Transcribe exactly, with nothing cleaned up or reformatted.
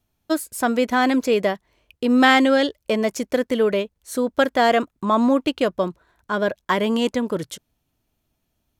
സംവിധാനം ചെയ്ത ഇമ്മാനുവൽ എന്ന ചിത്രത്തിലൂടെ സൂപ്പർതാരം മമ്മൂട്ടിയ്ക്കൊപ്പം അവർ അരങ്ങേറ്റം കുറിച്ചു.